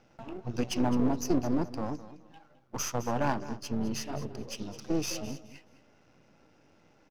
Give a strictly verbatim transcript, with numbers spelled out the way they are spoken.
udukino mu matsinda mato ushobora gukinisha udukino twinshi